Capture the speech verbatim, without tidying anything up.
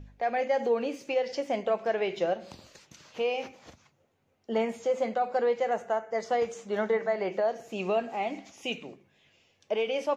त्यामुळे त्या दोन्ही स्पिअर्सचे centre of curvature hey लेन्सचे centre of curvature असतात. That's why it's denoted by letter C one and C to. Radius of